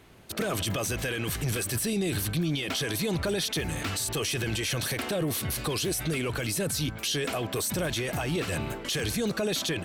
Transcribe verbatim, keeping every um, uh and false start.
Sprawdź bazę terenów inwestycyjnych w gminie Czerwionka-Leszczyny. sto siedemdziesiąt hektarów w korzystnej lokalizacji przy autostradzie A jeden. Czerwionka-Leszczyny.